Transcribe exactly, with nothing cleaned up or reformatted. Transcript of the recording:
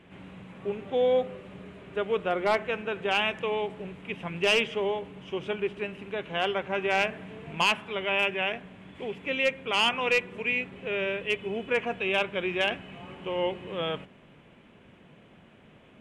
उनको जब वो दरगाह के अंदर जाएं तो उनकी समझाइश हो, सोशल डिस्टेंसिंग का ख्याल रखा जाए, मास्क लगाया जाए, तो उसके लिए एक प्लान और एक पूरी एक रूपरेखा तैयार करी जाए। तो